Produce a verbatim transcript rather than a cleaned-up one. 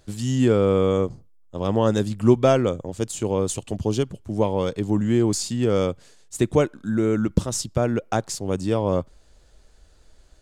vie, euh, vraiment un avis global en fait, sur, sur ton projet pour pouvoir euh, évoluer aussi. Euh, c'était quoi le, le principal axe, on va dire, euh,